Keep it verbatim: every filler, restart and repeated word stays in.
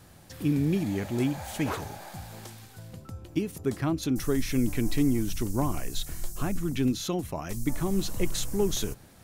immediately fatal. If the concentration continues to rise, hydrogen sulfide becomes explosive.